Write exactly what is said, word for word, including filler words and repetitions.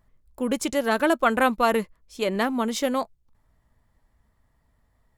குடிச்சிட்டு ரகளை பண்றான் பாரு, என்ன மனுஷனோ.